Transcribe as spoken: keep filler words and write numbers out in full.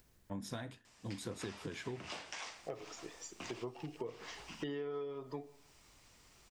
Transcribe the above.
trente-cinq, donc ça c'est très chaud. Ah, donc c'est, c'est beaucoup quoi. Et euh, donc